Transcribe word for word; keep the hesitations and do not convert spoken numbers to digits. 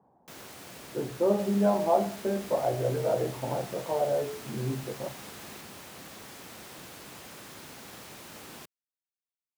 دکتر ویلیام هالستد با عجله برای کمک به خواهرش بیرون شتافت.